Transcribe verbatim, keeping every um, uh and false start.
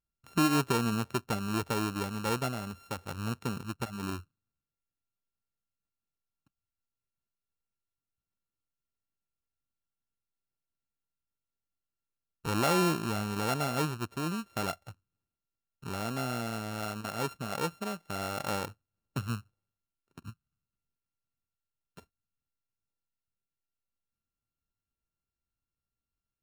في ايه تاني ممكن تعمليه؟ طيب يعني بعيدا عن السفر ممكن ايه تعمليه؟ والله يعني لو انا عايش بطولي فلا، لو انا م- عايش مع اسرة فا اه